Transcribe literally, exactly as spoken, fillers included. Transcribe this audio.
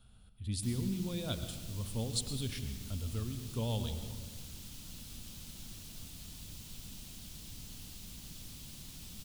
It is the only way out of a false position, and a very galling one.